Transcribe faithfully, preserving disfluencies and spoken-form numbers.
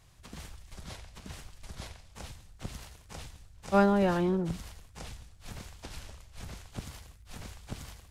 Ouais, non, y a rien là.